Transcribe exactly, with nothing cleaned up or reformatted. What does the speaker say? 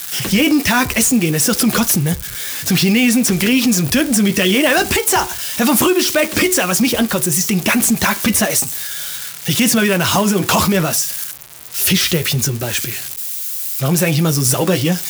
Jeden Tag essen gehen, das ist doch zum Kotzen, ne? Zum Chinesen, zum Griechen, zum Türken, zum Italiener, immer Pizza! Ja, von früh bis spät Pizza. Was mich ankotzt, das ist den ganzen Tag Pizza essen. Ich geh jetzt mal wieder nach Hause und koch mir was. Fischstäbchen zum Beispiel. Warum ist eigentlich immer so sauber hier?